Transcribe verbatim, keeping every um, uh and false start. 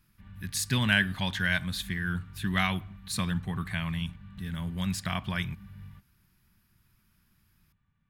It's still an agriculture atmosphere throughout southern Porter County. You know, one stoplight